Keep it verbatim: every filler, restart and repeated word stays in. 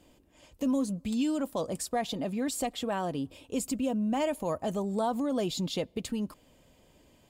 The most beautiful expression of your sexuality is to be a metaphor of the love relationship between